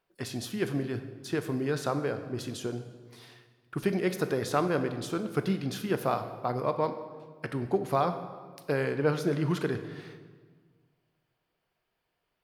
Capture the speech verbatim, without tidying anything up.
af sin svigerfamilie til at få mere samvær med sin søn. Du fik en ekstra dag samvær med din søn, fordi din svigerfar bakkede op om, at du er en god far. Det er i hvert fald sådan, jeg lige husker det.